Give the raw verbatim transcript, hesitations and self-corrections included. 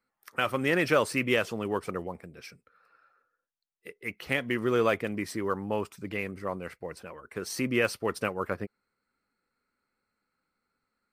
Now, from the N H L, C B S only works under one condition. It, it can't be really like N B C where most of the games are on their sports network, because C B S Sports Network, I think,